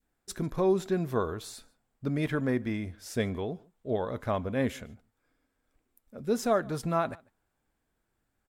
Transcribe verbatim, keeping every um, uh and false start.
It's composed in verse. The meter may be single or a combination. This art does not